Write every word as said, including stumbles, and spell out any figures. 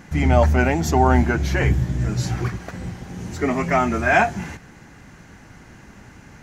female fitting, so we're in good shape. It's going to hook onto that.